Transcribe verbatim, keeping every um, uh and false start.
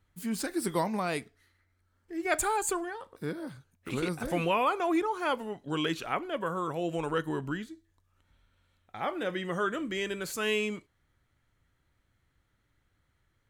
a few seconds ago. I'm like, he got ties to Rihanna. Yeah. He, from what I know, he don't have a relation. I've never heard Hov on a record with Breezy. I've never even heard them being in the same